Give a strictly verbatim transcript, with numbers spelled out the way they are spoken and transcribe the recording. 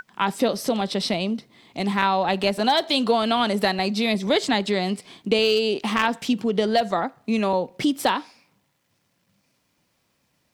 I felt so much ashamed. And how, I guess, another thing going on is that Nigerians, rich Nigerians, they have people deliver, you know, pizza